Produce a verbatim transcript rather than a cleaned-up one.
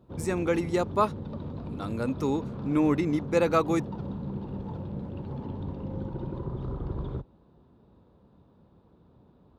ಮ್ಯೂಸಿಯಂಗಳಿವ್ಯಪ್ಪ, ನಂಗಂತೂ ನೋಡಿ ನಿಬ್ಬೆರಗಾಗೋಯ್ತು.